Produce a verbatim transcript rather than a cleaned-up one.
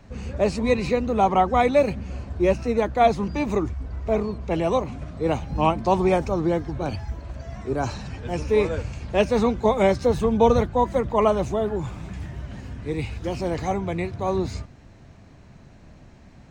Ese viene siendo la Brahweiler y este de acá es un Pitbull, perro peleador. Mira, no, todo bien, todo bien, compadre. Mira, este, este, es un, este es un Border Cocker cola de fuego. Mire, ya se dejaron venir todos.